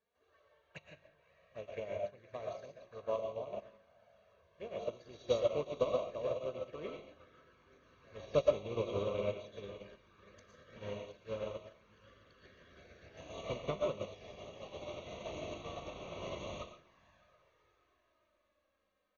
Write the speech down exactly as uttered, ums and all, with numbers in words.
Like uh, twenty-five cents for a bottle of wine. Yeah, so this is uh, forty bucks, one thirty-three. The sesame noodles are really nice too. And uh, some dumplings.